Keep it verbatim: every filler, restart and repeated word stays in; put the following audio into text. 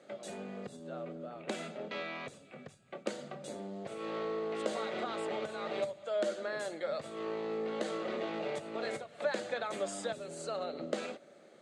No doubt about it. It's quite possible that I'm your third man, girl. But it's the fact that I'm the seventh son.